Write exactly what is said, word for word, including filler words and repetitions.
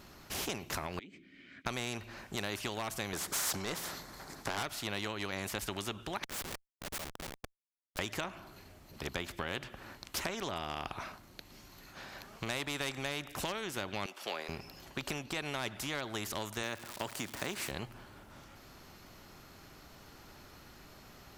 can't we? I mean, you know, if your last name is Smith, perhaps, you know, your, your ancestor was a blacksmith. Baker, they baked bread. Tailor, maybe they made clothes at one point. We can get an idea at least of their occupation.